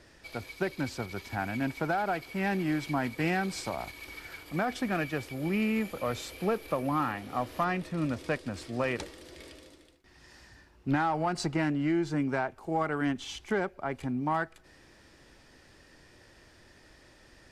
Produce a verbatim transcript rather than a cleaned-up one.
the thickness of the tenon, and for that I can use my bandsaw. I'm actually going to just leave or split the line. I'll fine-tune the thickness later. Now, once again, using that quarter-inch strip, I can mark